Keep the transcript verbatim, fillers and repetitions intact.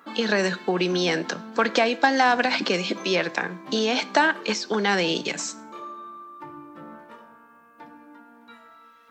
y redescubrimiento, porque hay palabras que despiertan y esta es una de ellas.